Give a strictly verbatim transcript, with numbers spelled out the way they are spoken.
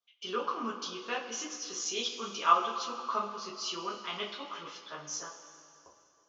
Die Lokomotive besitzt für sich und die Autozug-Komposition eine Druckluftbremse.